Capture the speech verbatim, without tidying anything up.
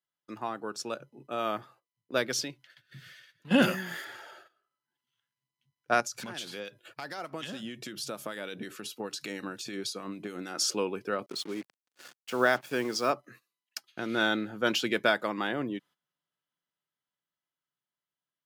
in Hogwarts le- uh, Legacy. Yeah. That's kind Much of it. I got a bunch yeah. of YouTube stuff I got to do for Sports Gamer too, so I'm doing that slowly throughout this week to wrap things up, and then eventually get back on my own YouTube.